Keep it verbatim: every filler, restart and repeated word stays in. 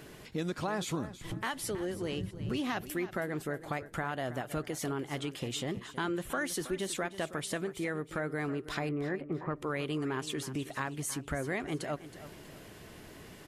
in the classroom? Absolutely. We have three programs we're quite proud of that focus in on education. Um, the first is we just wrapped up our seventh year of a program we pioneered, incorporating the Masters of Beef Advocacy program into